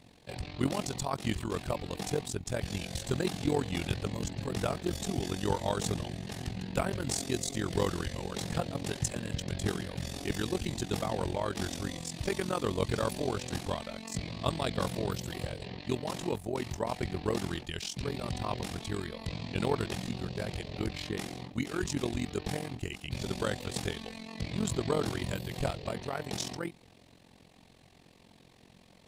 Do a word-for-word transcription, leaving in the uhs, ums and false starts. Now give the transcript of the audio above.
We want to talk you through a couple of tips and techniques to make your unit the most productive tool in your arsenal. Diamond skid steer rotary mowers cut up to ten inch material. If you're looking to devour larger trees, take another look at our forestry products. Unlike our forestry head, you'll want to avoid dropping the rotary dish straight on top of material. In order to keep your deck in good shape, we urge you to leave the pancaking to the breakfast table. Use the rotary head to cut by driving straight